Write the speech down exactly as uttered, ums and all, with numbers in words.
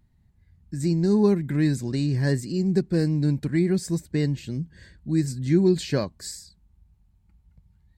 The newer Grizzly has independent rear suspension with dual shocks.